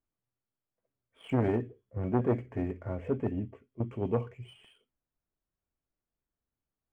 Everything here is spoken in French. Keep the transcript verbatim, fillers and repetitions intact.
Suez ont détecté un satellite autour d'Orcus.